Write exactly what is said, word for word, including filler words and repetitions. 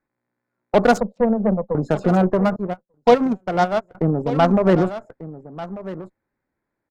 Otras opciones de motorización alternativa fueron instaladas en los demás modelos, en los demás modelos